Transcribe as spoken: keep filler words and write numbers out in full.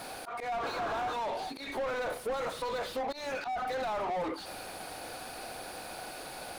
que había dado y por el esfuerzo de subir a aquel árbol.